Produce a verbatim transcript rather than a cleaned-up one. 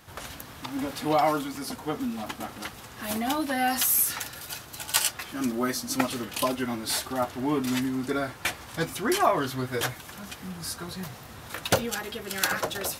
We got two hours with this equipment left back there. I know this. Shouldn't have wasted so much of the budget on this scrap wood. Maybe we could have had three hours with it. This goes in. You had to give in your actors